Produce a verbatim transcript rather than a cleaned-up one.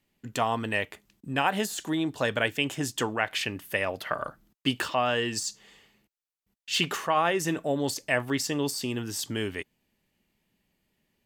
Dominic, not his screenplay, but I think his direction failed her, because she cries in almost every single scene of this movie.